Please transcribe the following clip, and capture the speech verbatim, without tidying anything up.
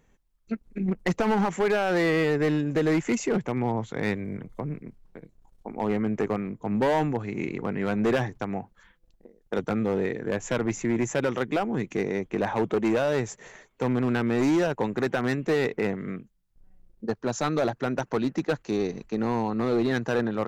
Estamos afuera de, del, del edificio, estamos en, con, con, obviamente con, con bombos y bueno y banderas, estamos tratando de, de hacer visibilizar el reclamo y que, que las autoridades tomen una medida concretamente eh, desplazando a las plantas políticas que, que no, no deberían estar en el